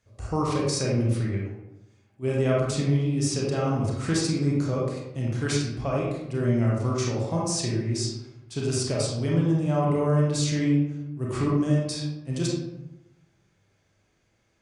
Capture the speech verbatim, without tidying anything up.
a perfect segment for you. We had the opportunity to sit down with Christy Lee Cook and Kirsty Pike during our virtual hunt series to discuss women in the outdoor industry, recruitment, and just